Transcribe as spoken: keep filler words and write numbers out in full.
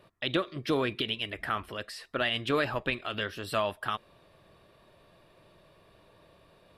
I don't enjoy getting into conflicts, but I enjoy helping others resolve conflicts.